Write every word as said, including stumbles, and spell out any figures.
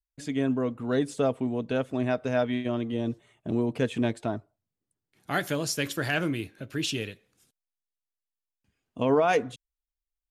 Thanks again, bro. Great stuff. We will definitely have to have you on again, and we will catch you next time. All right, fellas. Thanks for having me. Appreciate it. All right.